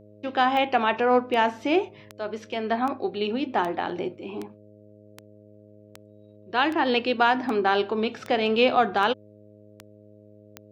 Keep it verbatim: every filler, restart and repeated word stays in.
चुका है टमाटर और प्याज से, तो अब इसके अंदर हम उबली हुई दाल डाल देते हैं। दाल डालने के बाद हम दाल को मिक्स करेंगे और दाल